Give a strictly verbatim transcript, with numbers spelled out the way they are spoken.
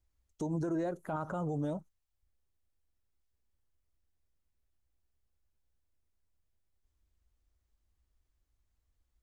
तुम इधर यार कहाँ कहाँ घूमे हो?